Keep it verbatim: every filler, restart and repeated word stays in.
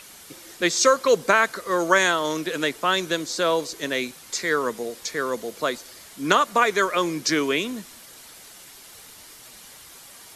They circle back around and they find themselves in a terrible, terrible place. Not by their own doing,